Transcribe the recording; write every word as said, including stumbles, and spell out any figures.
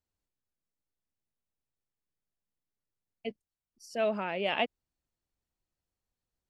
It's so high. Yeah, I